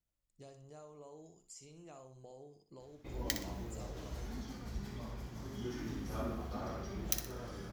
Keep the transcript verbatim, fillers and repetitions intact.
人又老，錢又冇，老婆又走佬。